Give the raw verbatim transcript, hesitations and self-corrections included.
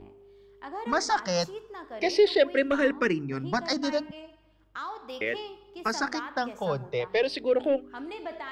Masakit, kasi syempre mahal pa rin yun. But I didn't... Masakit ng konti. Pero siguro kung